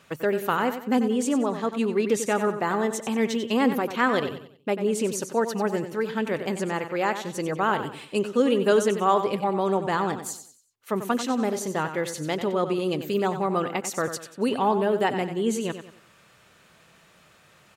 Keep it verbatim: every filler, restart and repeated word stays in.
thirty-five, magnesium will help you rediscover balance, energy, and vitality. Magnesium supports more than three hundred enzymatic reactions in your body, including those involved in hormonal balance. From functional medicine doctors to mental well-being and female hormone experts, we all know that magnesium